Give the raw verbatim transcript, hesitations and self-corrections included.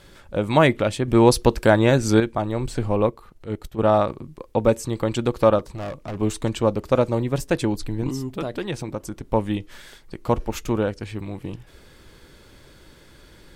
W mojej klasie było spotkanie z panią psycholog, która obecnie kończy doktorat, na, albo już skończyła doktorat na Uniwersytecie Łódzkim, więc to, tak. to nie są tacy typowi korposzczury, jak to się mówi.